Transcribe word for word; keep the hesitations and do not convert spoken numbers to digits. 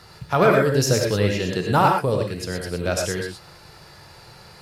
However, this explanation did not quell the concerns of investors,